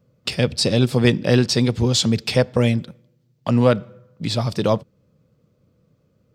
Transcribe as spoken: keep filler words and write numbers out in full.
Cap til alle forvent, alle tænker på os som et Cap-brand, og nu har vi så haft et op